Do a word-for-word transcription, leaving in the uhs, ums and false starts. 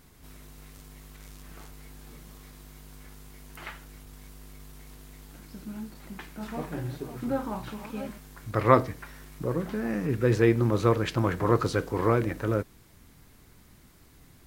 براك براك ايش بس زي انه مزار اشتمش براك زي كراد يعني